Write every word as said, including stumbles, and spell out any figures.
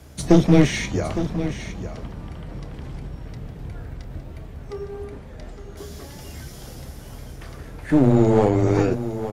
Technisch, ja. Technisch, ja. Cool.